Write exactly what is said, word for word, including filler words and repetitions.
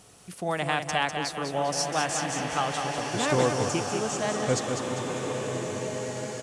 Four and a half tackles for a loss last season in college football. Isn't that ridiculous that is?